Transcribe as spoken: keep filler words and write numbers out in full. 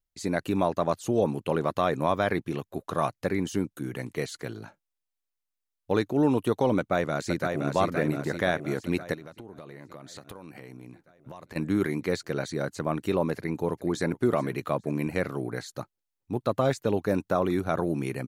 Siinä kimaltavat suomut olivat ainoa väripilkku kraatterin synkkyyden keskellä. Oli kulunut jo kolme päivää siitä, päivää kun Vardenit ja kääpiöt mittelivät Turgalien kanssa Trondheimin, Varthendyrin keskellä sijaitsevan kilometrin korkuisen pyramidikaupungin herruudesta, mutta taistelukenttä oli yhä ruumiiden